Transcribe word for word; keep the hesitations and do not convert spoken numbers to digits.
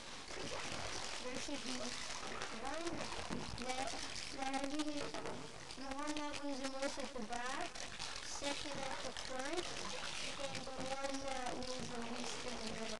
Versedni rang, navigate normal with most at the back, second at the front, and the one that was released in the middle.